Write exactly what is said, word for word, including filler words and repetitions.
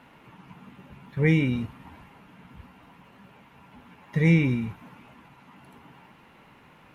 three, three,